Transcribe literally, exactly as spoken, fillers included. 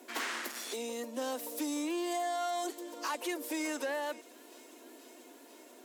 In the field, I can feel that